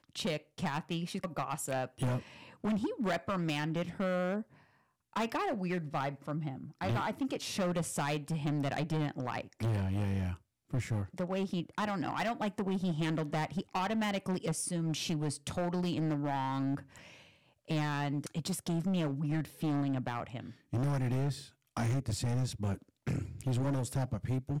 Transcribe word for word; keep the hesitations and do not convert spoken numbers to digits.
chick, Kathy, she's a gossip. Yep. When he reprimanded her, I got a weird vibe from him. I, yeah. I think it showed a side to him that I didn't like. Yeah, yeah, yeah. For sure. The way he, I don't know. I don't like the way he handled that. He automatically assumed she was totally in the wrong. And it just gave me a weird feeling about him. You know what it is? I hate to say this, but he's one of those type of people